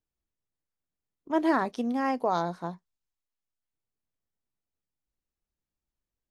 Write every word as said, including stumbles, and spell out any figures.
มันหากินง่ายกว่าค่ะ